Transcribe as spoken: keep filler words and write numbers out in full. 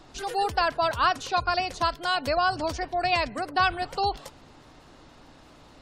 তারপর আজ সকালে ছাতনা দেওয়াল ধসে পড়ে এক বৃদ্ধার মৃত্যু।